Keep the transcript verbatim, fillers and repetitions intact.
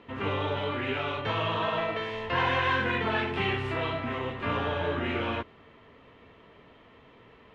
Glory above, everyone give from your glory above.